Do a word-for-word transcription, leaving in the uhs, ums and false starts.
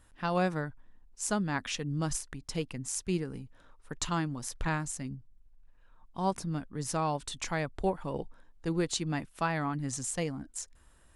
However, some action must be taken speedily, for time was passing. Altamont resolved to try a porthole through which he might fire on his assailants.